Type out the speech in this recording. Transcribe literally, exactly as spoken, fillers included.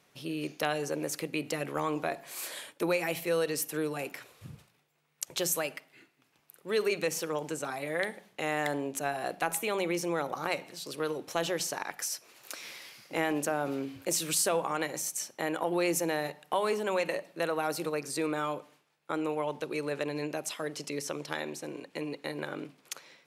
He does, and this could be dead wrong, but the way I feel it is through like, just like really visceral desire, and uh, that's the only reason we're alive, is we're little pleasure sacks. And um, it's just so honest, and always in a always in a way that, that allows you to like zoom out on the world that we live in, and that's hard to do sometimes. And and and um,